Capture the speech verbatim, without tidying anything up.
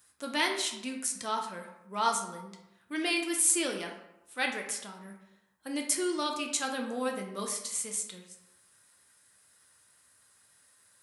The Bench Duke's daughter, Rosalind, remained with Celia, Frederick's daughter, and the two loved each other more than most sisters.